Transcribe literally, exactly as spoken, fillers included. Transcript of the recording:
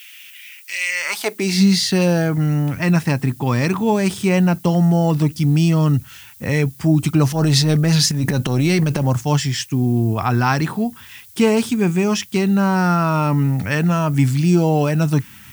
Έχει επίσης ένα θεατρικό έργο, έχει ένα τόμο δοκιμίων που κυκλοφόρησε μέσα στη δικτατορία, οι μεταμορφώσεις του Αλάριχου, και έχει βεβαίως και ένα, ένα βιβλίο, ένα δοκιμίο